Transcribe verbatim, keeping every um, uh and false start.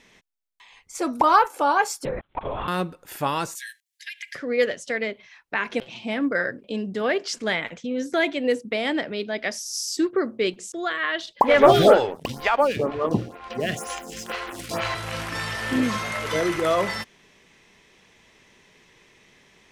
So Bob Foster. Bob Foster. A career that started back in Hamburg in Deutschland. He was like in this band that made like a super big splash. Jawohl. Jawohl. Yes. There we go.